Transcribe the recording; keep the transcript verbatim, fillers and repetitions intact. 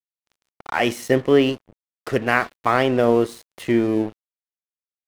I simply could not find those to